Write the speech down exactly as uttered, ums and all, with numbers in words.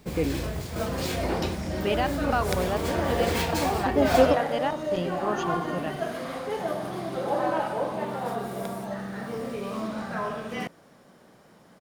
Beranduago edatzen ere aldera zein rosa auzora.